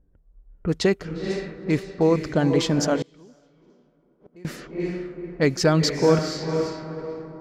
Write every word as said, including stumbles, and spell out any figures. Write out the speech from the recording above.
To check if both conditions are true, if exam score